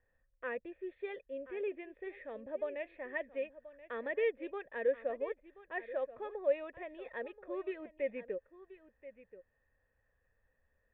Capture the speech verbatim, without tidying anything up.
Artificial ইন্টেলিজেন্সের সম্ভাবনার সাহায্যে আমাদের জীবন আরো সহজ আর সক্ষম হয়ে ওঠা নিয়ে আমি খুবই উত্তেজিত।